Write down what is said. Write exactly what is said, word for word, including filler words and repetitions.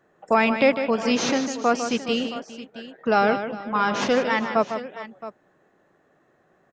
Appointed positions for city clerk, marshal, and pub